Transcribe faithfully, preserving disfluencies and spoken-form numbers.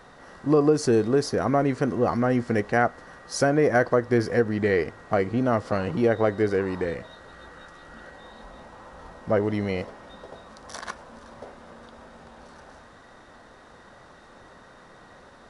Look, listen, listen. I'm not even. Look, I'm not even finna cap. Sunday act like this every day. Like, he not fronting. He act like this every day. Like, what do you mean?